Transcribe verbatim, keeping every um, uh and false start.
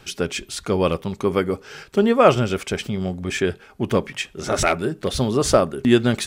stać z koła ratunkowego, to nieważne, że wcześniej mógłby się utopić. Zasady to są zasady. Jednak